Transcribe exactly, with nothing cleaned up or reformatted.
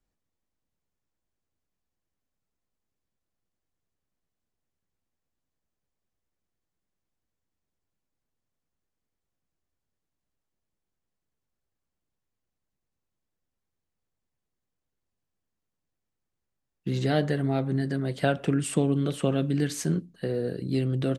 Rica ederim abi, ne demek? Her türlü sorunu da sorabilirsin. Ee, yirmi dört